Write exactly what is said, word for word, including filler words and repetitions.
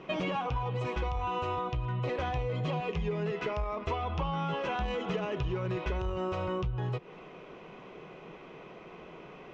ella música, era ella iónica, papá, era ella iónica.